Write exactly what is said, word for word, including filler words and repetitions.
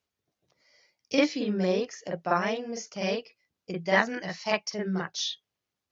If he makes a buying mistake, it doesn't affect him much.